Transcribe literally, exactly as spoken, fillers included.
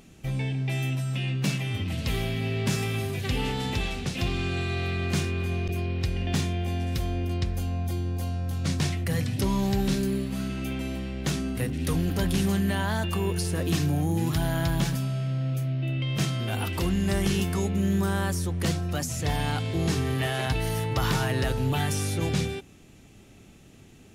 Katong pagingon ako sa imuha, nga ako nahigugma sukad pa sa una, bahalag masuk